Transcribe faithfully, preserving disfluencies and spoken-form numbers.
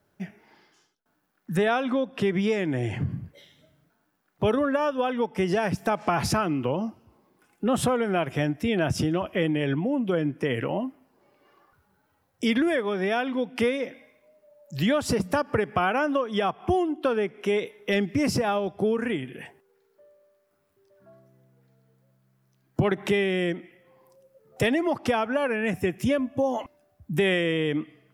de algo que viene. Por un lado, algo que ya está pasando, no solo en la Argentina, sino en el mundo entero. Y luego de algo que Dios está preparando y a punto de que empiece a ocurrir. Porque tenemos que hablar en este tiempo de